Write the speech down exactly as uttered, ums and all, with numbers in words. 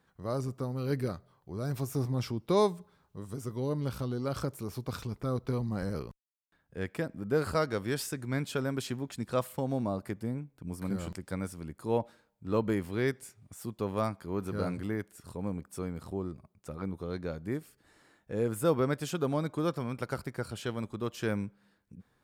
ואז אתה אומר, רגע, אולי אני מפספס משהו טוב, וזה גורם לך ללחץ לעשות החלטה יותר מהר. כן, ודרך אגב, יש סגמנט שלם בשיווק שנקרא פומו מרקטינג, אתם מוזמנים פשוט להיכנס ולקרוא, לא בעברית, עשו טובה, קראו את זה באנגלית, חומר מקצועי מחול, צערנו כרגע עדיף. וזהו, באמת יש עוד המון נקודות, אבל באמת לקחתי ככה שבע נקודות שהן